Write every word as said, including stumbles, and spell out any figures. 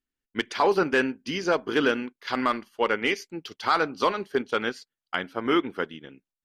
Mit Tausenden dieser Brillen kann man vor der nächsten totalen Sonnenfinsternis ein Vermögen verdienen.